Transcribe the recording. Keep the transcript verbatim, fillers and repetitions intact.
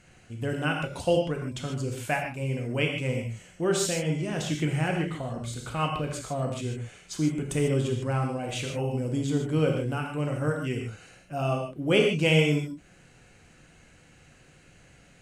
They're not the culprit in terms of fat gain or weight gain. We're saying, yes, you can have your carbs, the complex carbs, your sweet potatoes, your brown rice, your oatmeal. These are good. They're not going to hurt you. Uh, weight gain